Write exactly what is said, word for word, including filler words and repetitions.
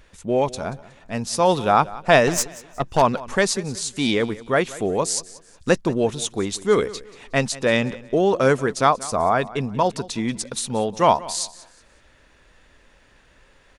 water and solder has, upon pressing the sphere with great force, let the water squeeze through it, and stand all over its outside in multitudes of small drops.